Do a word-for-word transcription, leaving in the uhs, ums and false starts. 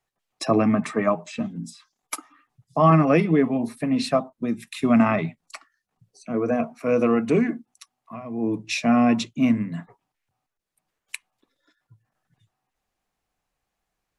telemetry options. Finally, we will finish up with Q and A. So without further ado, I will charge in.